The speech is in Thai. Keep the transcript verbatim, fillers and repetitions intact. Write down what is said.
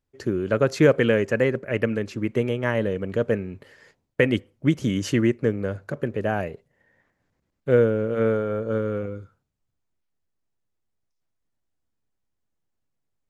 ถือแล้วก็เชื่อไปเลยจะได้ไอ้ดำเนินชีวิตได้ง่ายๆเลยมันก็เป็นเป็นอีกวิถีชีวิตหนึ่งเนอะก็เป็นไปได้เออเออเออ